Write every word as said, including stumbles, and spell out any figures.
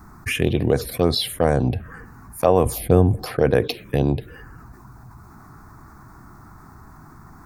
associated with close friend, fellow film critic, and